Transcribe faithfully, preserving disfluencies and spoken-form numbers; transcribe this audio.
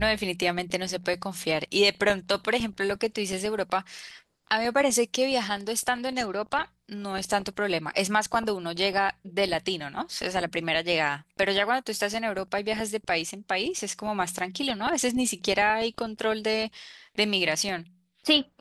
No, definitivamente no se puede confiar. Y de pronto, por ejemplo, lo que tú dices de Europa, a mí me parece que viajando estando en Europa no es tanto problema. Es más cuando uno llega de latino, ¿no? O sea, la primera llegada. Pero ya cuando tú estás en Europa y viajas de país en país, es como más tranquilo, ¿no? A veces ni siquiera hay control de, de migración. Sí,